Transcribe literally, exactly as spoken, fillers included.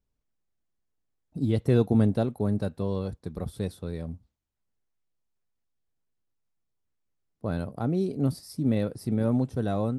Y este documental cuenta todo este proceso, digamos. Bueno, a mí no sé si me, si me va mucho la onda.